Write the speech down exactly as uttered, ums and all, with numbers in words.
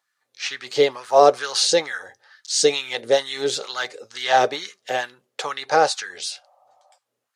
She became a vaudeville singer, singing at venues like The Abbey and Tony Pastor's.